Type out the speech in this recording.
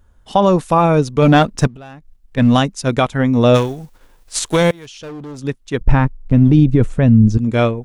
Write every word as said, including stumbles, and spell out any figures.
Hollow fires burn out to black, and lights are guttering low. Square your shoulders, lift your pack, and leave your friends and go.